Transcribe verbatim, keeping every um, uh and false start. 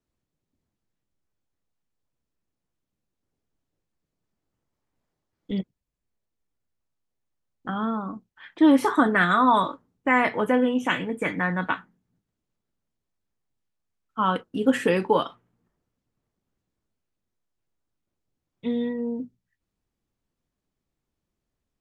嗯，哦，这个游戏好难哦。再，我再给你想一个简单的吧。好，一个水果，嗯，